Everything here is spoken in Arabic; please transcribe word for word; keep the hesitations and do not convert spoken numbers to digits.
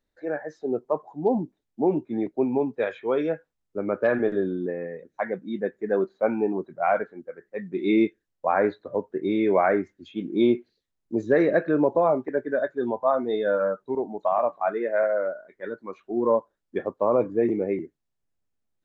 الأخيرة أحس إن الطبخ ممكن ممكن يكون ممتع شوية لما تعمل ال- الحاجة بإيدك كده وتفنن وتبقى عارف أنت بتحب إيه وعايز تحط إيه وعايز تشيل إيه. مش زي أكل المطاعم، كده كده أكل المطاعم هي طرق متعارف عليها، أكلات مشهورة بيحطها لك زي ما هي.